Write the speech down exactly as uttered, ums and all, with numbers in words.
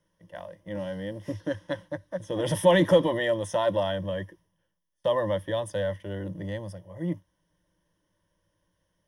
in Cali. You know what I mean? So there's a funny clip of me on the sideline, like, Summer, my fiance, after the game was like, what are you